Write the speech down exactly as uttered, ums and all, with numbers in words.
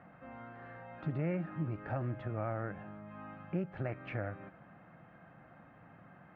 Today we come to our eighth lecture